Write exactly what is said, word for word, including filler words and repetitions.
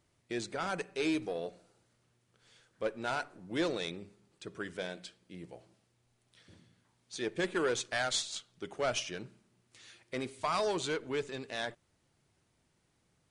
Is God able but not willing to prevent evil? See, Epicurus asks the question, and he follows it with an act.